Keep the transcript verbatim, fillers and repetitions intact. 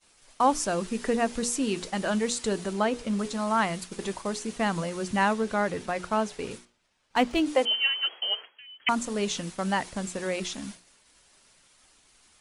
Also, he could have perceived and understood the light in which an alliance with the De Courcy family was now regarded by Crosbie. I think that he had consolation from that consideration.